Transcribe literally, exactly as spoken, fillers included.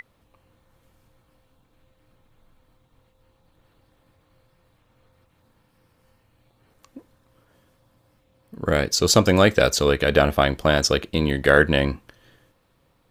Right, so something like that. So like identifying plants like in your gardening,